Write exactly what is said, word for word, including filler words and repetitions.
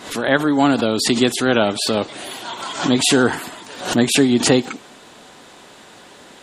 for every one of those he gets rid of. So make sure make sure you take